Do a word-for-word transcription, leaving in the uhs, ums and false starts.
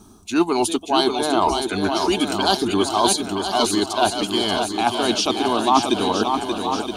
Juveniles took quiet down and retreated back into his house as the attack began. After I'd shut the door and locked the door,